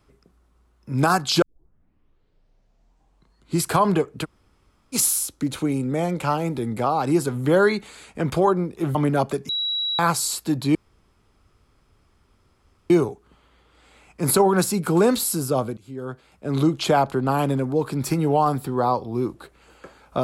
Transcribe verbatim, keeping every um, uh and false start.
not just, he's come to, to peace between mankind and God. He has a very important coming up that he has to do. And so we're going to see glimpses of it here in Luke chapter nine, and it will continue on throughout Luke.